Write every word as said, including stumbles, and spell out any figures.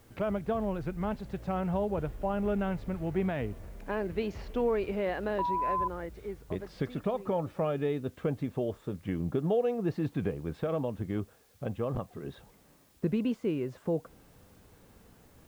Claire McDonald is at Manchester Town Hall where the final announcement will be made. And the story here emerging overnight is... Of it's six o'clock on Friday, the twenty-fourth of June. Good morning, this is Today with Sarah Montague and John Humphreys. The B B C is for...